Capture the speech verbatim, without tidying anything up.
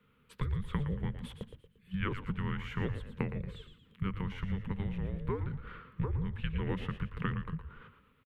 Стаття цього випуску. Я сподіваюся, що вам сподобалось. Для того, щоб ми продовжували далі, нам необхідна ваша підтримка.